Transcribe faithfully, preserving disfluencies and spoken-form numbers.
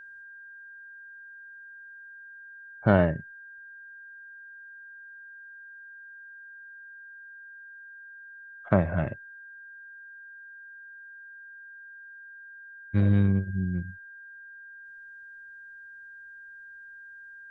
はい。はいはい。うーん。